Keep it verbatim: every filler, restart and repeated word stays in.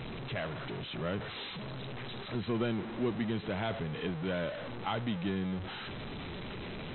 characters, right? And so then what begins to happen is that I begin